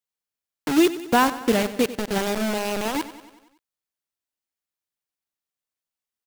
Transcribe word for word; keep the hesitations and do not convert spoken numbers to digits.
Which bus should I take to Jalan Mayaanam?